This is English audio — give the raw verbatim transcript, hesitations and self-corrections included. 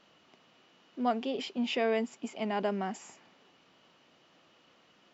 mortgage insurance is another must